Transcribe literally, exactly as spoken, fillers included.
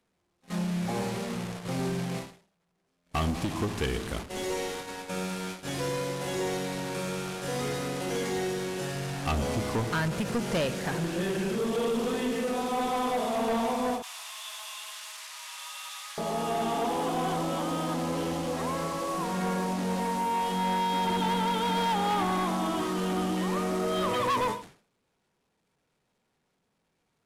Anticoteca. Antico. Anticoteca.